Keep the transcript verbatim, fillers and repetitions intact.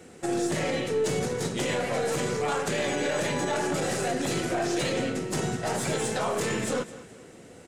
Das ist auch viel zu